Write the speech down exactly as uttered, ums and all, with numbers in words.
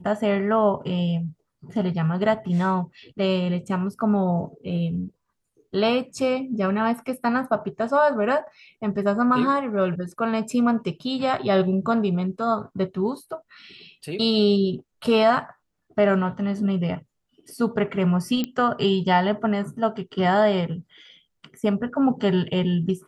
hacerlo, eh, se le llama gratinado. Le, le echamos como eh, leche, ya una vez que están las papitas suaves, ¿verdad? Empezás a Sí, majar y revolves con leche y mantequilla y algún condimento de tu gusto sí. y queda, pero no tenés una idea, súper cremosito y ya le pones lo que queda del, siempre como que el, el